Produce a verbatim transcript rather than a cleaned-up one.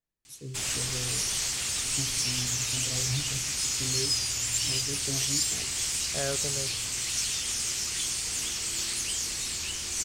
Se eu estiver conseguindo comprar alguma coisa esse mês, mas eu tenho vontade. É, eu também.